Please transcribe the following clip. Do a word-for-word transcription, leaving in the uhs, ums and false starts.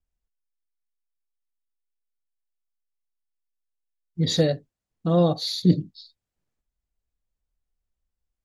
مثال. اه.